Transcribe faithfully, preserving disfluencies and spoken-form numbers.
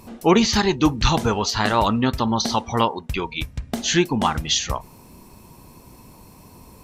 ओडिशारे दुग्ध व्यवसायर अन्यतम सफल उद्योगी श्री कुमार मिश्र।